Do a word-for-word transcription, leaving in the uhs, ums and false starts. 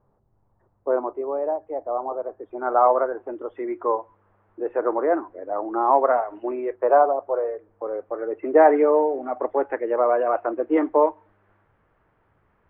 Pues el motivo era que acabamos de recepcionar la obra del Centro Cívico de Cerro Moriano, que era una obra muy esperada por el, por el, por el vecindario, una propuesta que llevaba ya bastante tiempo,